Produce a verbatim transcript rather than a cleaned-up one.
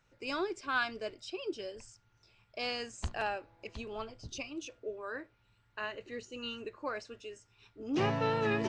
The only time that it changes is uh, if you want it to change, or uh, if you're singing the chorus, which is never